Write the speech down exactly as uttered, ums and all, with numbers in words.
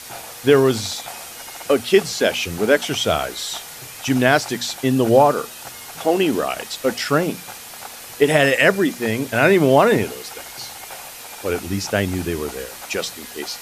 there was a kids session with exercise, gymnastics in the water, pony rides, a train. It had everything, and I didn't even want any of those things. But at least I knew they were there, just in case